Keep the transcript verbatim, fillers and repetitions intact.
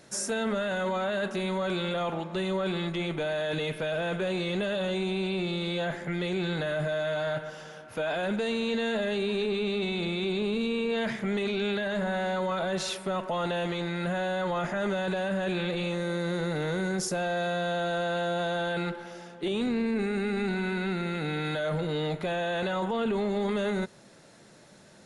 السماوات والأرض والجبال فأبين أن يحملنها فأبين أن يحملنها وأشفقن منها وحملها الإنسان إنه كان ظلوما